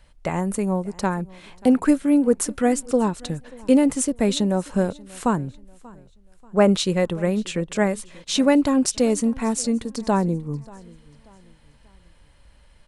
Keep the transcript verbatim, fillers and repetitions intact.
dancing all the time, and quivering with suppressed laughter in anticipation of her fun. When she had arranged her dress, she went downstairs and passed into the dining room.